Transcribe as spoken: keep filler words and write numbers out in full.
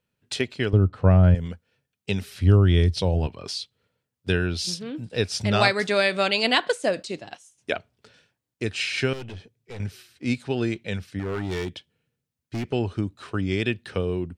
particular crime infuriates all of us. There's, mm-hmm. it's and not. And why we're doing voting an episode to this. Yeah. It should inf- equally infuriate people who created code,